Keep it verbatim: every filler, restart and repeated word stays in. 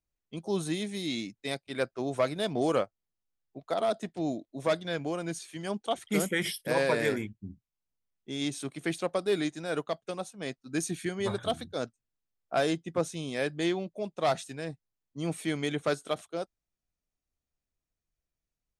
Inclusive, tem aquele ator, o Wagner Moura. O cara, tipo, o Wagner Moura nesse filme é um Que traficante. fez Tropa de É, Elite. isso, que fez Tropa de Elite, né? Era o Capitão Nascimento. Desse filme ele é Bacana. traficante. Aí, tipo assim, é meio um contraste, né? Em um filme ele faz o traficante.